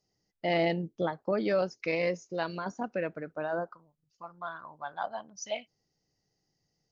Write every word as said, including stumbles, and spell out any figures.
En tlacoyos, que es la masa, pero preparada como en forma ovalada, no sé.